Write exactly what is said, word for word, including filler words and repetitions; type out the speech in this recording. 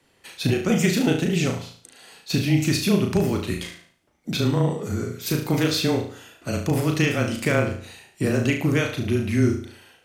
Ce n'est pas une question d'intelligence, c'est une question de pauvreté. Seulement, euh, cette conversion à la pauvreté radicale et à la découverte de Dieu